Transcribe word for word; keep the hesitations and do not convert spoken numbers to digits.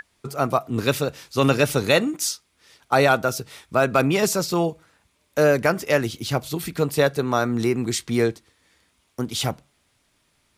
einfach ein Refer- so eine Referenz. Ah ja, das, weil bei mir ist das so, äh, ganz ehrlich, ich habe so viele Konzerte in meinem Leben gespielt und ich habe